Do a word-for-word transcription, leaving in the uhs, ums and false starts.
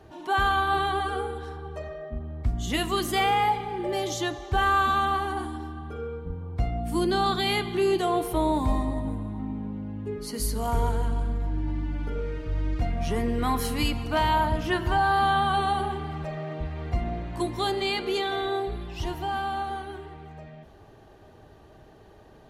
Je vous aime et je pars. Vous n'aurez plus d'enfants ce soir. Je ne m'enfuis pas, je vole. Comprenez bien, je vole.